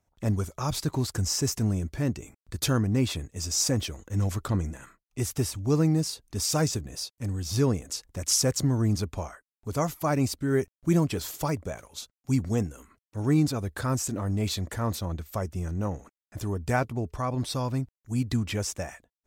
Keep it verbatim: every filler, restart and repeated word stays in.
And with obstacles consistently impending, determination is essential in overcoming them. It's this willingness, decisiveness, and resilience that sets Marines apart. With our fighting spirit, we don't just fight battles, we win them. Marines are the constant our nation counts on to fight the unknown. And through adaptable problem solving, we do just that.